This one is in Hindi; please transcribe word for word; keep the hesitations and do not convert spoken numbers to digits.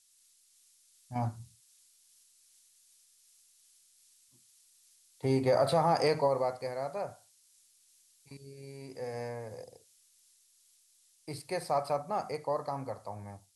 हाँ ठीक है। अच्छा हाँ, एक और बात कह रहा था कि अ, इसके साथ साथ ना एक और काम करता हूँ मैं।